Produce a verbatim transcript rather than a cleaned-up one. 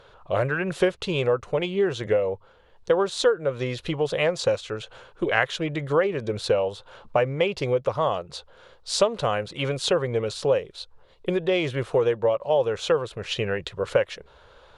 one hundred fifteen or twenty years ago, there were certain of these people's ancestors who actually degraded themselves by mating with the Hans, sometimes even serving them as slaves, in the days before they brought all their service machinery to perfection.